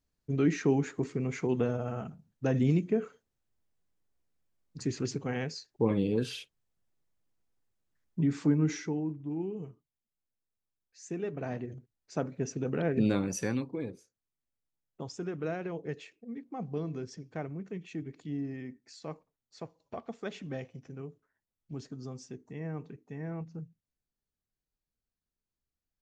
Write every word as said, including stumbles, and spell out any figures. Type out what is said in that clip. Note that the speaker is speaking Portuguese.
em dois shows que eu fui no show da, da Lineker. Não sei se você conhece. Conheço. E fui no show do Celebraria. Sabe o que é Celebraria? Não, esse aí eu não conheço. Então, Celebraria é, é tipo meio que uma banda, assim, cara, muito antiga, que, que só, só toca flashback, entendeu? Música dos anos setenta, oitenta.